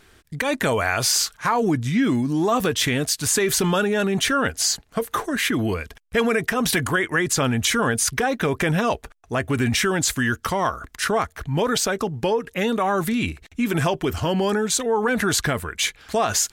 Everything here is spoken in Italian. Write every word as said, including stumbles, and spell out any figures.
Geico asks, how would you love a chance to save some money on insurance? Of course you would. And when it comes to great rates on insurance, Geico can help. Like with insurance for your car, truck, motorcycle, boat, and R V. Even help with homeowners or renters coverage. Plus,